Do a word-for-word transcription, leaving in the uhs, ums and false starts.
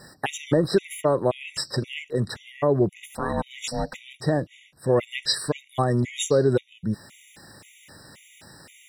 As I mentioned about lives today and tomorrow will be content for our next frontline newsletter that will be